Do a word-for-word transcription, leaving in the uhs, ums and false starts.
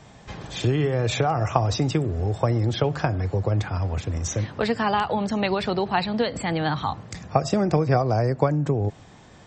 十月十二号星期五，欢迎收看《美国观察》，我是林森，我是卡拉，我们从美国首都华盛顿向您问好。好，新闻头条来关注